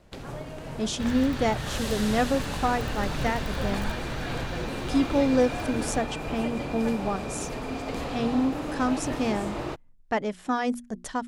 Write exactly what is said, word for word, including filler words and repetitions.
and she knew that she would never cry like that again. People live through such pain only once. Pain comes again, but it finds a tough